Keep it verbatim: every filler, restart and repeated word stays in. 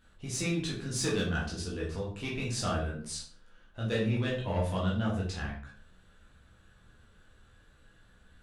He seemed to consider matters a little, keeping silence, and then he went off on another tack.